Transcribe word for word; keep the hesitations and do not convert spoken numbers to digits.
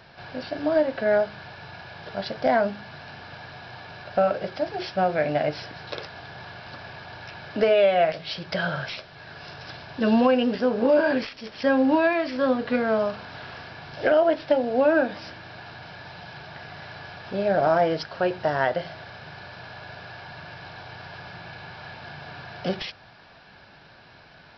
Where's your water, girl? Wash it down. Oh, it doesn't smell very nice. There, she does. The morning's the worst. It's the worst, little girl. Oh, it's the worst. Your eye is quite bad. It's